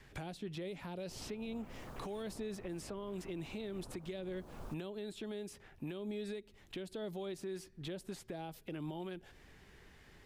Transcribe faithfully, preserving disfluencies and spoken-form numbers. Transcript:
Pastor Jay had us singing choruses and songs and hymns together, no instruments, no music, just our voices, just the staff in a moment